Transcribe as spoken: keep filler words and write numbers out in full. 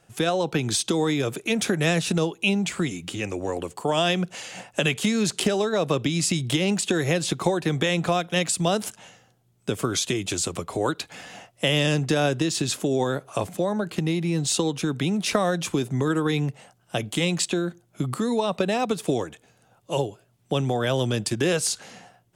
Developing story of international intrigue in the world of crime. An accused killer of a B C gangster heads to court in Bangkok next month. The first stages of a court. And uh, this is for a former Canadian soldier being charged with murdering a gangster who grew up in Abbotsford. Oh, one more element to this.